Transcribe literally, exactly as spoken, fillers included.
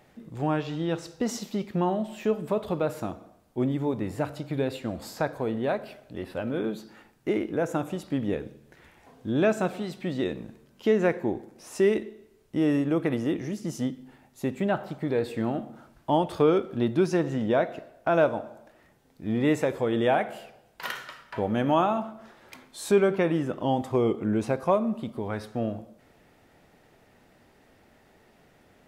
vont agir spécifiquement sur votre bassin, au niveau des articulations sacro-iliaques, les fameuses, et la symphyse pubienne. La symphyse pubienne, Chiesa-Co, c'est localisé juste ici. C'est une articulation entre les deux ailes iliaques à l'avant. Les sacro-iliaques, pour mémoire, se localisent entre le sacrum, qui correspond